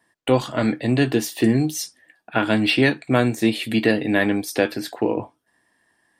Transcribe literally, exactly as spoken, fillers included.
Doch am Ende des Films arrangiert man sich wieder in einem Status quo.